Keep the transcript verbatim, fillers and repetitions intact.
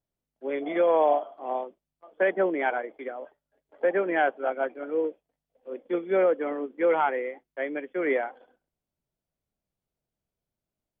ဝင်ပြီးတော့ဆွဲထုတ်နေရတာရှိတာပေါ့ဆွဲထုတ်နေရဆိုတာကကျွန်တော်တို့ဟိုကြိုပြီးတော့ကျွန်တော်တို့ပြောထားတယ်ဒါပေမဲ့တချို့တွေက